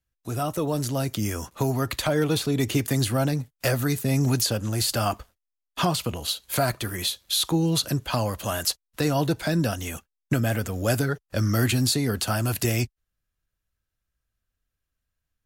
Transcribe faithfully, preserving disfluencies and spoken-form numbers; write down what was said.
Without the ones like you, who work tirelessly to keep things running, everything would suddenly stop. Hospitals, factories, schools, and power plants, they all depend on you. No matter the weather, emergency, or time of day,